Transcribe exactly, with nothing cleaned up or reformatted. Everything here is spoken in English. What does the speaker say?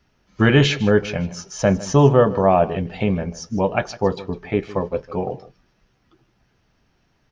British merchants sent silver abroad in payments, while exports were paid for with gold.